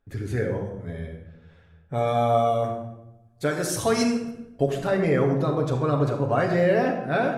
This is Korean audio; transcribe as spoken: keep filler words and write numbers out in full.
들으세요. 네. 아, 자, 이제 서인 복수 타임이에요. 우리도 한번 저번 한번 잡아봐야지. 에?